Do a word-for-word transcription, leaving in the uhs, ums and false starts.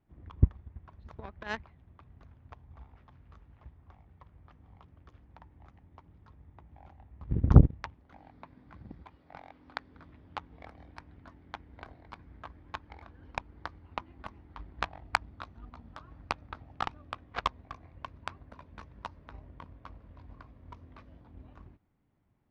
Just walk back.